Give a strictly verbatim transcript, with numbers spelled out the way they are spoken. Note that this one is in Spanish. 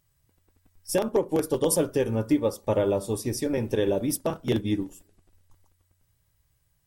Se han propuesto dos alternativas para la asociación entre la avispa y el virus.